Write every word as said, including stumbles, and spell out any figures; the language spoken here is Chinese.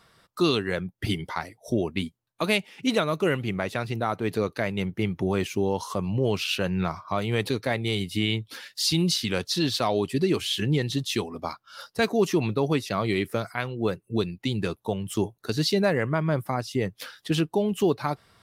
个人品牌获利。OK， 一讲到个人品牌，相信大家对这个概念并不会说很陌生啦，好，因为这个概念已经兴起了，至少我觉得有十年之久了吧。在过去我们都会想要有一份安稳稳定的工作，可是现在人慢慢发现，就是工作它